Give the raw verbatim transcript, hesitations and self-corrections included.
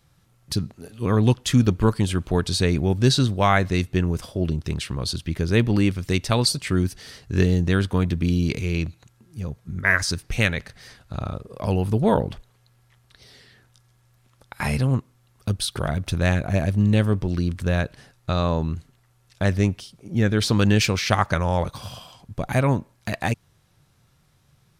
to or look to the Brookings report to say, well, this is why they've been withholding things from us. It's because they believe if they tell us the truth, then there's going to be a you know massive panic uh, all over the world. I don't subscribe to that. I, I've never believed that. Um, I think you know there's some initial shock and awe, like, oh, but I don't. I, I